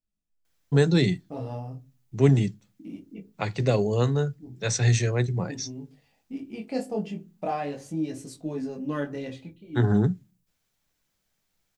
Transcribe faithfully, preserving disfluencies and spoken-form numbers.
Amendoim, Aham. bonito. E, e- Aqui da Uana, essa região é demais. uhum. E, e questão de praia, assim, essas coisas, Nordeste, que que... Uhum.